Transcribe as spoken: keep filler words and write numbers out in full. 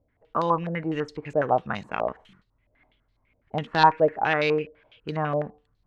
oh, I'm going to do this because I love myself. In fact, like I, you know,